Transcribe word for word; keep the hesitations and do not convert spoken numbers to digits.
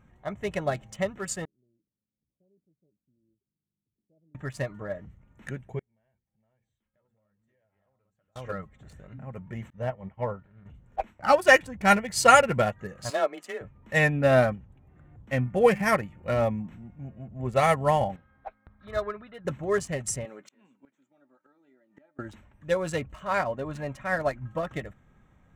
I'm thinking like ten percent meat, twenty percent cheese, seventy percent bread. Good quick math. Nice. That was hard. Yeah, I would have stroke just then. I would have beefed that one hard. I was actually kind of excited about this. I know, me too. And um, and boy howdy, um, w- was I wrong. You know, when we did the boar's head sandwiches, which was one of our earlier endeavors, there was a pile, there was an entire like bucket of